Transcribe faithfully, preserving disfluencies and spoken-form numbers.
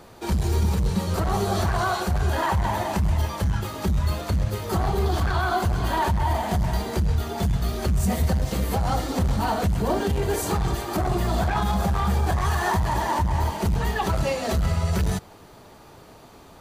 Zeg dat je van me houdt, voor lieve schat, kom er al van bij. En nog een keer.